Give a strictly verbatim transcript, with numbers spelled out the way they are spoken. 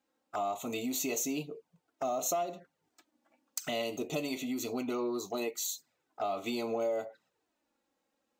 uh, from the U C S C uh, side. And depending if you're using Windows, Linux, uh, VMware,